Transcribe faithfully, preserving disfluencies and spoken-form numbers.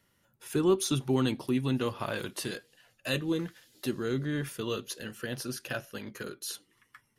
Phillips was born in Cleveland, Ohio to Edwin DeRoger Phillips and Frances Kathleen Coates.